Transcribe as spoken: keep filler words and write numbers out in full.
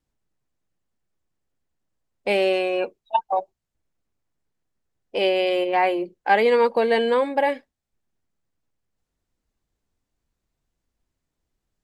Eh, eh, ay, ahora yo no me acuerdo el nombre.